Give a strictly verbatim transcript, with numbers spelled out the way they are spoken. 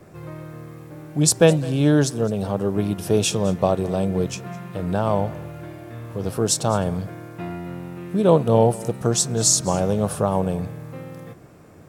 We spend years learning how to read facial and body language, and now, for the first time, we don't know if the person is smiling or frowning.